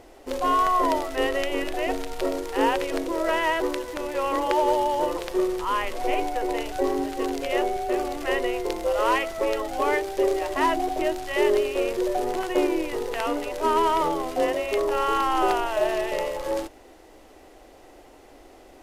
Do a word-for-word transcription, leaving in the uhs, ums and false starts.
How many lips have you pressed to your own? I'd hate to think that you kissed too many, but I'd feel worse if you hadn't kissed any. Please tell me how many times.